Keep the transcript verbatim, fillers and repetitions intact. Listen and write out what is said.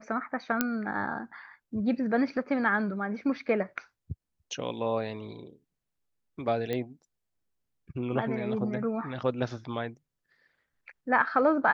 سمحت عشان آه، نجيب سبانيش لاتيه من عنده، ما عنديش مشكلة. ان شاء الله يعني بعد العيد نروح بعد العيد ناخد نروح. ناخد لفة في المعادي. لا خلاص بقى،